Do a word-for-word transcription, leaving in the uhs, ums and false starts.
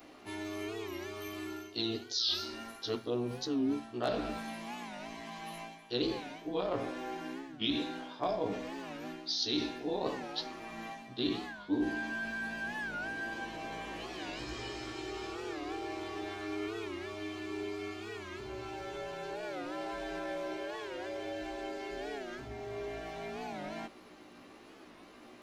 It's triple two nine. A word, B how, C what, D who.